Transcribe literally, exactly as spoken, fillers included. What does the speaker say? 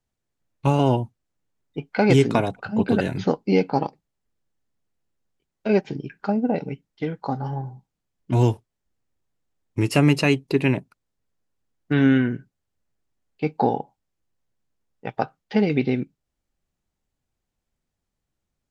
ああ、いっかげつに1家からって回ぐらい、ことだよね。そう、家からいっかげつにいっかいぐらいは行ってるかな。お、めちゃめちゃ行ってるね。うん。結構、やっぱテレビで